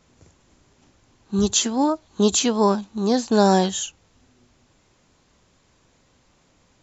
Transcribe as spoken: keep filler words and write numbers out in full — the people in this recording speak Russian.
ничего ничего не знаешь